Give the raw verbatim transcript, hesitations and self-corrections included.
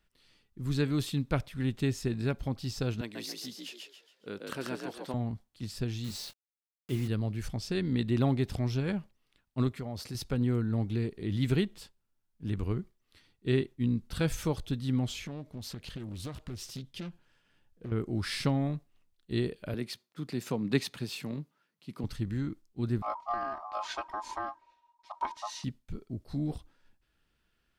Vous avez aussi une particularité, c'est des apprentissages linguistiques euh, très, très importants, qu'il s'agisse évidemment du français, mais des langues étrangères, en l'occurrence l'espagnol, l'anglais et l'ivrite, l'hébreu, et une très forte dimension consacrée aux arts plastiques, euh, au chant et à toutes les formes d'expression qui contribuent au développement de chaque enfant qui participe au cours.